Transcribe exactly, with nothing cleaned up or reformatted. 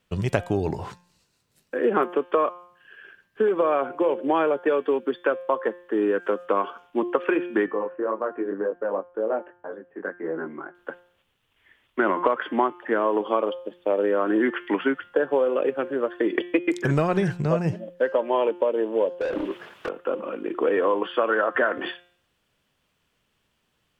No, mitä kuuluu? Ihan tota, hyvää. Golfmailat joutuu pistää pakettiin, ja tota, mutta frisbee-golfia on väkisin vielä pelattu ja lätkää sitten sitäkin enemmän. Että meillä on kaksi matsia ollut harrastesarjaa, niin yksi plus yksi tehoilla ihan hyvä fiili. No niin, no niin. Eka maali pari vuoteen, mutta tota, noin, niin kuin ei ollut sarjaa käynnissä.